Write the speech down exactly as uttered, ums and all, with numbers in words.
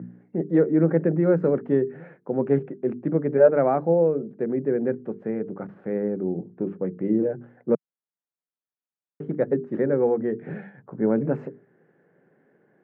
Yo, yo nunca he entendido eso porque como que el, el tipo que te da trabajo te permite vender, no sé, tu café, tu, tu sopaipilla. Los mexicanos chilenos como que, como que maldita sea.